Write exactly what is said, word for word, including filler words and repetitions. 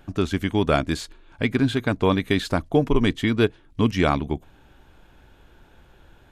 das dificuldades. A Igreja Católica está comprometida no diálogo